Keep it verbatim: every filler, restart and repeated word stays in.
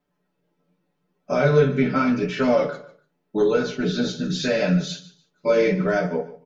Island behind the chalk were less resistant sands, clay and gravel.